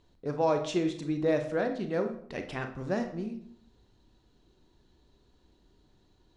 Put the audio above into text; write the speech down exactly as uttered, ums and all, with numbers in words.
If I choose to be their friend, you know, they can't prevent me.